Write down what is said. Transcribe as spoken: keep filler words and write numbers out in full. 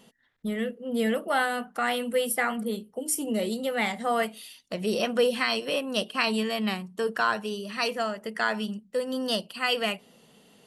nhiều lúc nhiều lúc ờ, coi em vê xong thì cũng suy nghĩ, nhưng mà thôi, tại vì em vê hay với em nhạc hay như lên nè, tôi coi vì hay thôi, tôi coi vì tôi nghe nhạc hay và